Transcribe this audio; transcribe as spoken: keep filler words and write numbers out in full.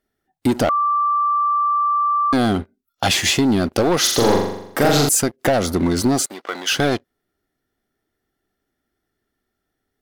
Итак, ощущение от того, что, кажется, каждому из нас не помешает